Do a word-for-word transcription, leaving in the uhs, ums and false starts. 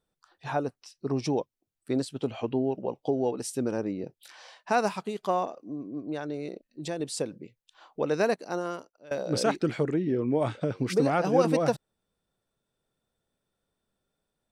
في حالة رجوع في نسبة الحضور والقوة والاستمرارية. هذا حقيقة يعني جانب سلبي، ولذلك أنا مساحة الحرية والمجتمعات هو في